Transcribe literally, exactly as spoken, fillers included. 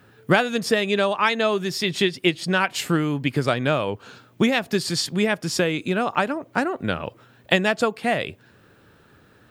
Rather than saying, you know, I know this is just, it's not true because I know, we have to we have to say, you know, I don't I don't know, and that's okay.